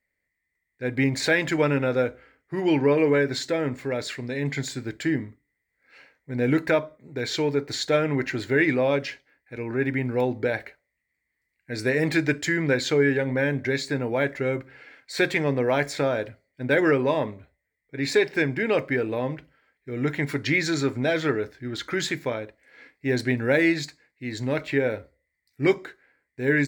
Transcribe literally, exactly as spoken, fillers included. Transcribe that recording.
They had been saying to one another, "Who will roll away the stone for us from the entrance to the tomb?" When they looked up, they saw that the stone, which was very large, had already been rolled back. As they entered the tomb, they saw a young man dressed in a white robe, sitting on the right side, and they were alarmed. But he said to them, "Do not be alarmed. You are looking for Jesus of Nazareth, who was crucified. He has been raised. He is not here. Look, there is